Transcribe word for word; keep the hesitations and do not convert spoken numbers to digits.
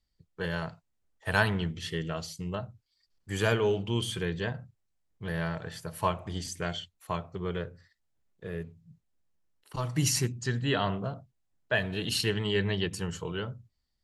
veya herhangi bir şeyle aslında güzel olduğu sürece veya işte farklı hisler, farklı böyle e, farklı hissettirdiği anda bence işlevini yerine getirmiş oluyor.